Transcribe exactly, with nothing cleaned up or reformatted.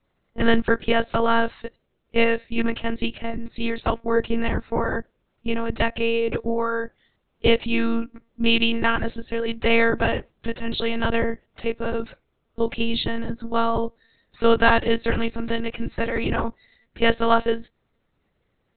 And then for P S L F, if you, Mackenzie, can see yourself working there for, you know, a decade, or if you maybe not necessarily there, but potentially another type of location as well. So that is certainly something to consider. You know, P S L F is